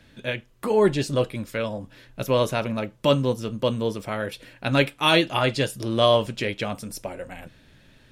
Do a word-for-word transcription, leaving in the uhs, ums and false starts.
a gorgeous looking film, as well as having like bundles and bundles of heart. And like I, I just love Jake Johnson's Spider-Man.